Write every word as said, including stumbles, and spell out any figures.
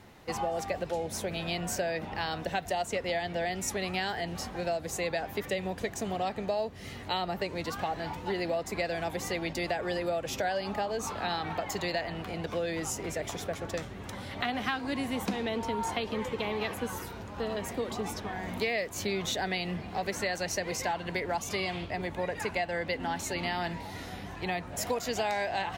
as well as get the ball swinging in. So um, to have Darcy at the other end swinging out, and with obviously about fifteen more clicks on what I can bowl, um, I think we just partnered really well together, and obviously we do that really well at Australian colours, um, but to do that in, in the blue is, is extra special too. And how good is this momentum to take into the game against the, the Scorchers tomorrow? Yeah, it's huge. I mean, obviously, as I said, we started a bit rusty and, and we brought it together a bit nicely now, and you know, Scorchers are a